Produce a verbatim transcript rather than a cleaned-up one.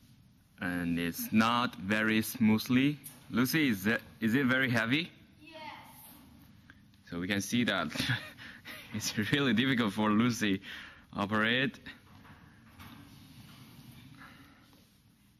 And it's not very smoothly. Lucy, is it, is it very heavy? Yes. So we can see that it's really difficult for Lucy to operate.